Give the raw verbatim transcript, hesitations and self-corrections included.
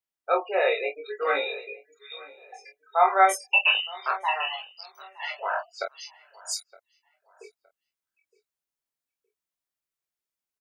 Okay, thank you for joining. Comrade. So, so.